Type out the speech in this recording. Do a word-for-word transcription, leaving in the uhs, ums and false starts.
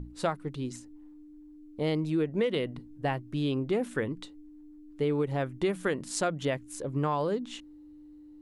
Socrates. And you admitted that being different, they would have different subjects of knowledge?